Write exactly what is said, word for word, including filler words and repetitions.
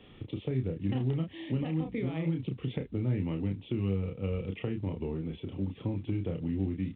to say that. You know, when I when, I went, when I went to protect the name, I went to a, a, a trademark lawyer and they said, "Oh, we can't do that. We already